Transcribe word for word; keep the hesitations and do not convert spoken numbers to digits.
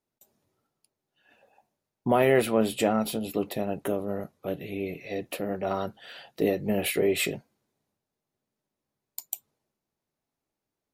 Myers was Johnson's lieutenant governor, but he had turned on the administration.